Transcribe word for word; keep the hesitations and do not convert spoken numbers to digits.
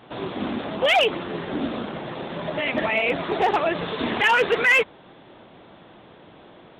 Wait! Anyway, that was, that was amazing!